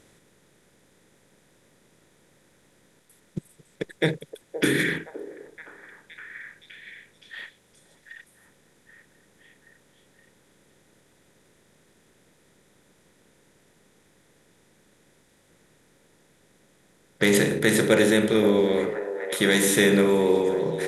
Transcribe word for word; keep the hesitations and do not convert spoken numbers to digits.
Pensa, pensa, por exemplo, que vai ser no